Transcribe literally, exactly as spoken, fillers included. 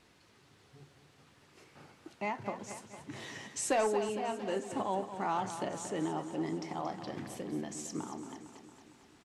Apples. So we have this whole process in open intelligence in this moment.